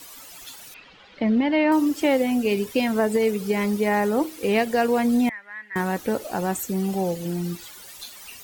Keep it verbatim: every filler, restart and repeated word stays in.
Emmere y'omuceere ng'eriko enva z'ebijanjaalo eyaggalwa nnyo abaana abato abasinga obungi.